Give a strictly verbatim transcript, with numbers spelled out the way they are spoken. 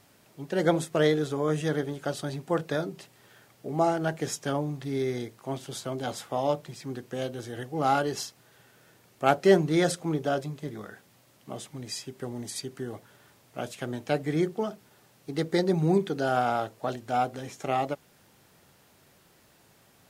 Entregamos para eles hoje reivindicações importantes, uma na questão de construção de asfalto em cima de pedras irregulares, para atender as comunidades do interior. Nosso município é um município praticamente agrícola e depende muito da qualidade da estrada.